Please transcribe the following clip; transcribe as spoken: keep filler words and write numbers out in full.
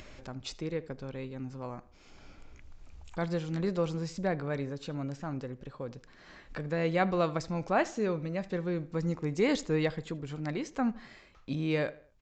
Там четыре, которые я назвала. Каждый журналист должен за себя говорить, зачем он на самом деле приходит. Когда я была в восьмом классе, у меня впервые возникла идея, что я хочу быть журналистом, и